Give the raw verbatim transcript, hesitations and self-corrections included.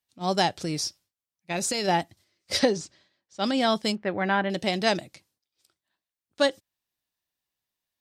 All that, please. I got to say that because some of y'all think that we're not in a pandemic. But